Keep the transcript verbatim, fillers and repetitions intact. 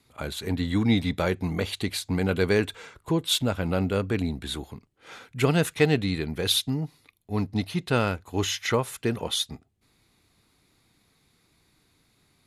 als Ende Juni die beiden mächtigsten Männer der Welt kurz nacheinander Berlin besuchen. John F. Kennedy den Westen und Nikita Chruschtschow den Osten.